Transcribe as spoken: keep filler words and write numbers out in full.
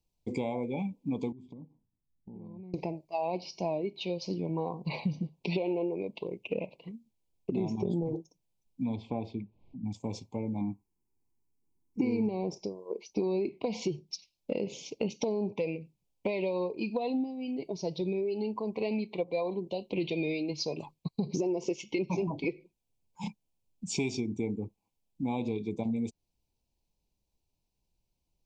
¿Te quedaba allá? ¿No te gustó? No, O me encantaba, yo estaba dichosa, yo amaba, pero no, no me pude quedar. no, no es, Tristemente. no es fácil, no es fácil para nada. Sí, Eh, no, estuvo, estuvo, pues sí, es, es todo un tema. Pero igual me vine, o sea, yo me vine en contra de mi propia voluntad, pero yo me vine sola. O sea, no sé si tiene sentido. sí, sí, entiendo. No, yo, yo también